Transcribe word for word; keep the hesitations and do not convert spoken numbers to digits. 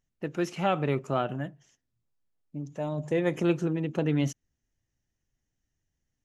Depois que reabriu, claro, né? Então teve aquele clima de pandemia.